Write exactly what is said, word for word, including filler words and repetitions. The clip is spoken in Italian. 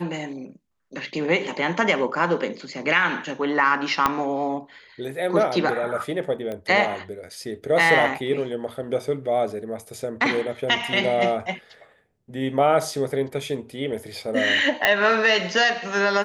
Beh, perché la pianta di avocado penso sia grande, cioè quella diciamo Le- È un albero, alla coltiva. fine poi diventa un Eh, albero, eh, sì, però sarà che io non gli ho mai cambiato il vaso, è rimasta sempre una piantina eh. di massimo trenta centimetri, sarà. Eh, vabbè, certo, se non la